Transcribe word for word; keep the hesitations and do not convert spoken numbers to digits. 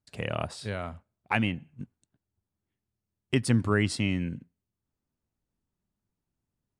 chaos. Yeah. I mean, it's embracing